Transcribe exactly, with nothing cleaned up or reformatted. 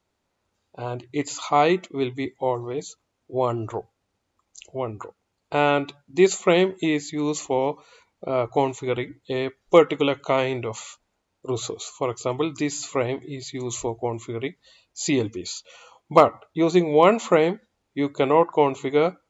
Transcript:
and its height will be always one row one row and this frame is used for uh, configuring a particular kind of resource. For example, this frame is used for configuring C L Bs, but using one frame you cannot configure